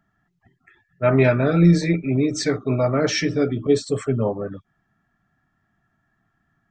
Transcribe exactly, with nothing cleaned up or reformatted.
La mia analisi inizia con la nascita di questo fenomeno.